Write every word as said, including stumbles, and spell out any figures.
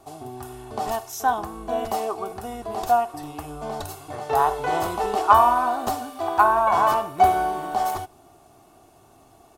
that someday it would lead me back to you. That may be all I need.